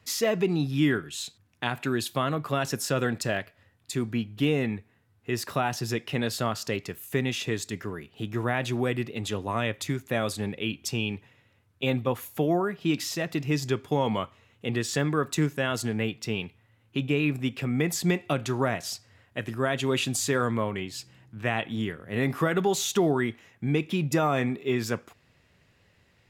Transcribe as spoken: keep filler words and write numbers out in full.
seven years after his final class at Southern Tech to begin his classes at Kennesaw State to finish his degree. He graduated in July of two thousand eighteen, and before he accepted his diploma in December of two thousand eighteen, he gave the commencement address at the graduation ceremonies that year. An incredible story. Mickey Dunn is a